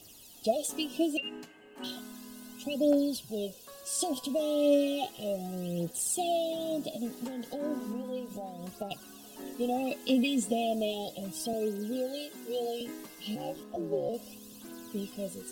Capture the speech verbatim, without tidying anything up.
just because of troubles with software and sound, and it went all really wrong. But, you know, it is there now, and so really, really have a look, because it's